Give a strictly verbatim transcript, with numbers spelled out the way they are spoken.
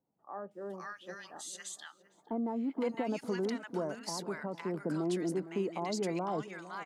our hearing, our hearing system. And now you've lived on a pollute where agriculture is the main industry all your life.